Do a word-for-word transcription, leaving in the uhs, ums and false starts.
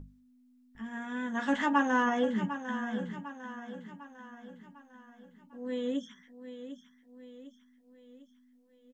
อาแล้วเขาทำอะไรเขาทำอะไรอาทำอะไรทำอะไรทำอะไรทำอะไรอุ๊ยอุ๊ยอุ๊ยอุ๊ยอุ๊ย